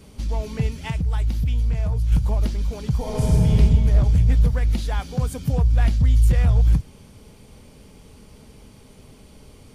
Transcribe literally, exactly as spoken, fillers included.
Roman act like females, caught up in corny calls via email. Hit the record shop, go and support black retail.